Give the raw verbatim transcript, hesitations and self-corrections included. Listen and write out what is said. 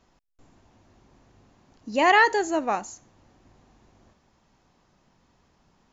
я рада за вас